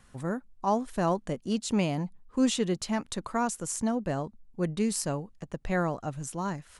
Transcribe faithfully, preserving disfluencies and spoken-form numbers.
However, all felt that each man who should attempt to cross the snow belt would do so at the peril of his life.